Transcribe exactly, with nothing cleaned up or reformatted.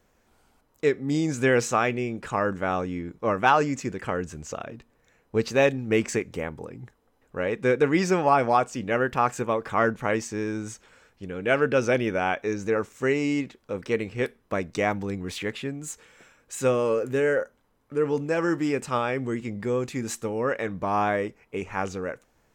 it means they're assigning card value or value to the cards inside, which then makes it gambling, right? The the reason why WotC never talks about card prices, you know, never does any of that, is they're afraid of getting hit by gambling restrictions. So there there will never be a time where you can go to the store and buy a Hazoret